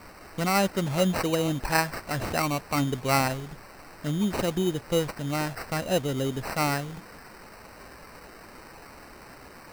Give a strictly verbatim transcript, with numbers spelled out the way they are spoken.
When I from hence away am past, I shall not find a bride, and you shall be the first and last I ever laid aside.